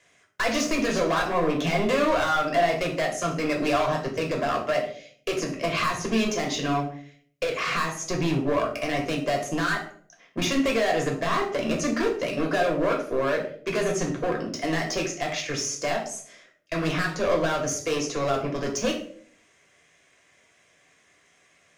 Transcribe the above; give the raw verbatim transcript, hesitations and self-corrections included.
I just think there's a lot more we can do, um, and I think that's something that we all have to think about. But it's a, it has to be intentional. It has to be work, and I think that's not. We shouldn't think of that as a bad thing. It's a good thing. We've got to work for it because it's important, and that takes extra steps. And we have to allow the space to allow people to take